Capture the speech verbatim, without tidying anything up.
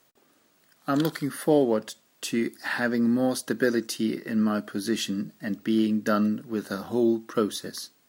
I'm looking forward to having more stability in my position and being done with the whole process.